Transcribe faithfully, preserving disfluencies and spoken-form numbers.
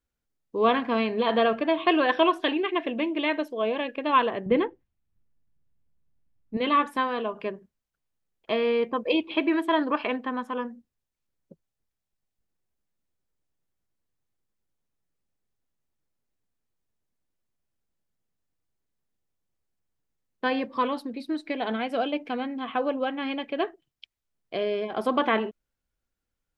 وانا كمان. لا ده لو كده حلو، خلاص خلينا احنا في البنج لعبة صغيرة كده وعلى قدنا، نلعب سوا لو كده. آه طب ايه تحبي مثلا نروح امتى مثلا؟ طيب خلاص مفيش مشكلة. انا عايزة اقولك كمان هحاول وانا هنا كده آه، اظبط على